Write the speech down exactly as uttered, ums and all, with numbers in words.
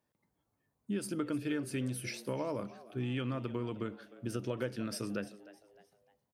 Если бы конференции не существовало, то ее надо было бы безотлагательно создать.